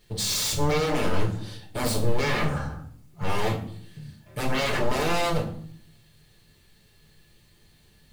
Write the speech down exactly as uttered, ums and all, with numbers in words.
Smyrna is myrrh, right? And when a man